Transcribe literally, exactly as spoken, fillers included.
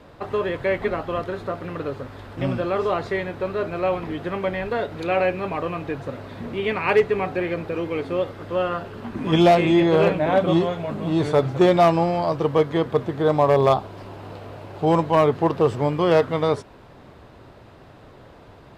ಅವರು ಏಕಾಏಕಿ ರಾತ್ರೋರಾತ್ರಿ ಸ್ಥಾಪನೆ ಮಾಡಿದ್ದಾರೆ ಸರ್. ನಿಮ್ದೆಲ್ಲರದು ಆಶೆ ಏನಿತ್ತಂದ್ರೆ ಅದನ್ನೆಲ್ಲ ಒಂದು ವಿಜೃಂಭಣೆಯಿಂದ ಜಿಲ್ಲಾಡಳಿತದಿಂದ ಮಾಡೋಣ ಅಂತಿತ್ತು ಸರ್. ಈಗೇನು ಆ ರೀತಿ ಮಾಡ್ತೀರಿ ಈಗ ತೆರವುಗೊಳಿಸೋ ಅಥವಾ ಇಲ್ಲ? ಈಗ ಈ ಸದ್ಯ ನಾನು ಅದ್ರ ಬಗ್ಗೆ ಪ್ರತಿಕ್ರಿಯೆ ಮಾಡಲ್ಲ. ಫೋನ್ ರಿಪೋರ್ಟ್ ತರಿಸ್ಕೊಂಡು, ಯಾಕಂದ್ರೆ